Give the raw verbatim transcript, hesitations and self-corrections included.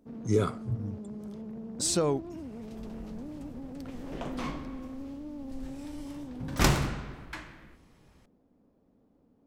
Yeah. So,